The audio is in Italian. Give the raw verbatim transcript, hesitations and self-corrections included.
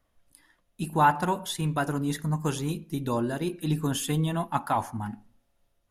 I quattro si impadroniscono così dei dollari e li consegnano a Kaufman.